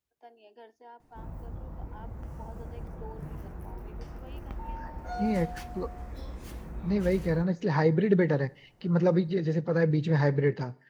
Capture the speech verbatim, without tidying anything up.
पता नहीं है, घर से आप काम कर रहे हो तो आप बहुत ज़्यादा एक्सप्लोर नहीं कर पाओगे, क्योंकि वही घर के अंदर पूरा नहीं बंद है। एक्सप्लो नहीं, वही कह रहा ना, इसलिए हाइब्रिड बेटर है कि मतलब ये जैसे पता है बीच में हाइब्रिड था,